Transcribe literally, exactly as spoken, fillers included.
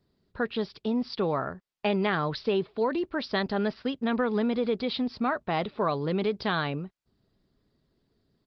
purchased in-store. And now save forty percent on the Sleep Number limited edition smart bed for a limited time.